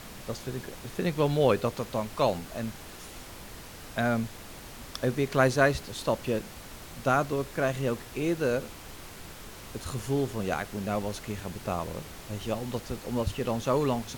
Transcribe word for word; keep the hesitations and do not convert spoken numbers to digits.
Dat vind ik, dat vind ik wel mooi, dat dat dan kan. En um, even weer een klein zijstapje. Daardoor krijg je ook eerder het gevoel van, ja, ik moet nou wel eens een keer gaan betalen. Weet je wel, omdat, het, omdat je dan zo lang